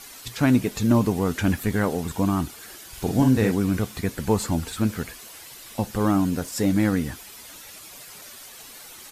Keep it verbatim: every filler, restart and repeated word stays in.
trying to get to know the world, trying to figure out what was going on. But one day we went up to get the bus home to Swinford, up around that same area.